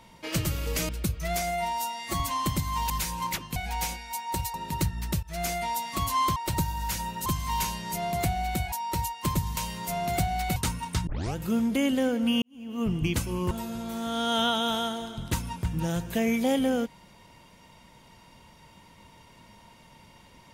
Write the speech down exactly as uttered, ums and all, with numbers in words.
గుండెలో నీ ఉండిపో నా కళ్ళలో